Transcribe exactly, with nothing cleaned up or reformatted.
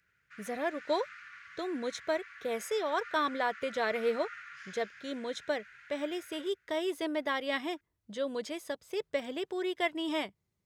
ज़रा रुको, तुम मुझ पर कैसे और काम लादते जा रहे हो, जबकि मुझ पर पहले से ही कई ज़िम्मेदारियां हैं जो मुझे सबसे पहले पूरी करनी हैं।